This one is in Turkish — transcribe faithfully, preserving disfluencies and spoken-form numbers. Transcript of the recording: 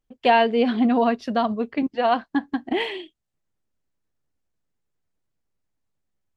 geldi yani o açıdan bakınca.